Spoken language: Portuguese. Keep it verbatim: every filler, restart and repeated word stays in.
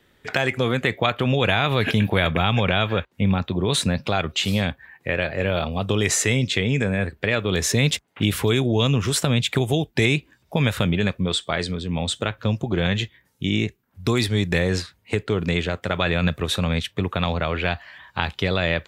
Detalhe que em noventa e quatro eu morava aqui em Cuiabá, morava em Mato Grosso, né? Claro, tinha... Era, era um adolescente ainda, né? Pré-adolescente. E foi o ano justamente que eu voltei com minha família, né? Com meus pais e meus irmãos para Campo Grande. E dois mil e dez retornei já trabalhando, né, profissionalmente pelo Canal Rural já àquela época.